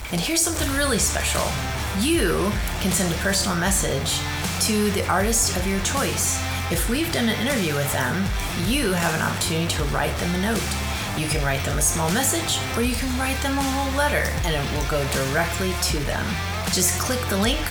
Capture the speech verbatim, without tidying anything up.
And here's something really special. You can send a personal message to the artist of your choice. If we've done an interview with them, you have an opportunity to write them a note. You can write them a small message, or you can write them a whole letter, and it will go directly to them. Just click the link